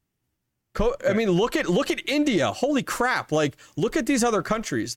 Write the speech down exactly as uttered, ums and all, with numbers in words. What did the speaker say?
Co- I mean, look at look at India. Holy crap. Like, look at these other countries.